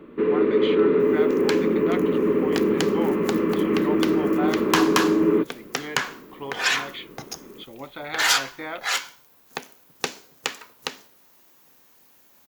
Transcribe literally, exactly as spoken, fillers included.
You want to make sure that you grab all the conductors before you let go, so you don't pull back. It's a good close connection. So once I have it like that,